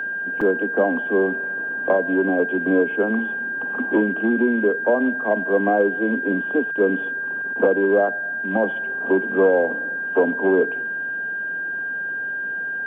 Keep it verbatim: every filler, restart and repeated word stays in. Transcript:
Security Council of the United Nations, including the uncompromising insistence that Iraq must withdraw from Kuwait.